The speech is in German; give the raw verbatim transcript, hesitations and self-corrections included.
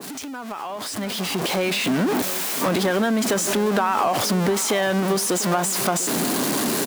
Thema war auch Snackification und ich erinnere mich, dass du da auch so ein bisschen wusstest, was, was